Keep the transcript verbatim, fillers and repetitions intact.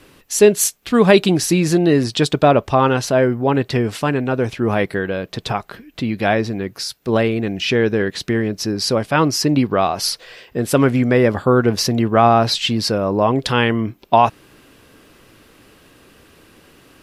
Since thru hiking season is just about upon us, I wanted to find another thru hiker to, to talk to you guys and explain and share their experiences. So I found Cindy Ross, and some of you may have heard of Cindy Ross. She's a longtime author.